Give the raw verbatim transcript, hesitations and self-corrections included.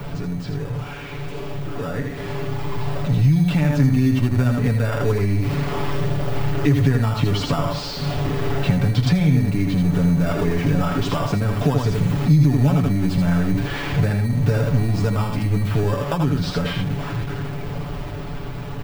right? You can't engage with them in that way if they're not your spouse. Can't entertain engaging with them in that way if they're not your spouse. And then, of course, if either one of you is married, then that rules them out even for other discussion.